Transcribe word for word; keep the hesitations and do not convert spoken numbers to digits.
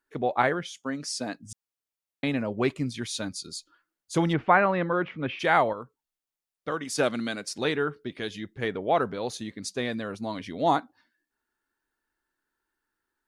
Irish Spring scent and awakens your senses. So when you finally emerge from the shower thirty-seven minutes later, because you pay the water bill so you can stay in there as long as you want,